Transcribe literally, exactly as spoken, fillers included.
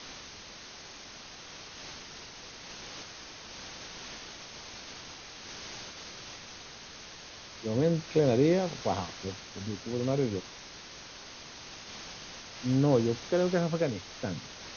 Yo me entrenaría, wow, yo, yo, yo, yo, no, yo creo que es Afganistán.